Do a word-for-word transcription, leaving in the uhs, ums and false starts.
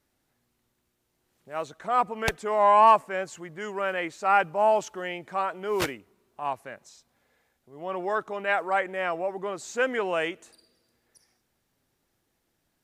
Now, as a complement to our offense, we do run a side ball screen continuity offense. We want to work on that right now. What we're going to simulate